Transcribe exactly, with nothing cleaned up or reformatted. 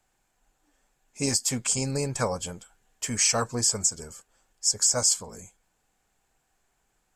He is too keenly intelligent, too sharply sensitive, successfully.